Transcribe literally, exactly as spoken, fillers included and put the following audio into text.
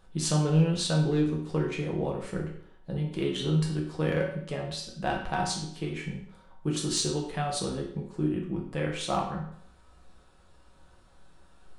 He summoned an assembly of the clergy at Waterford, and engaged them to declare against that pacification which the Civil Council had concluded with their sovereign.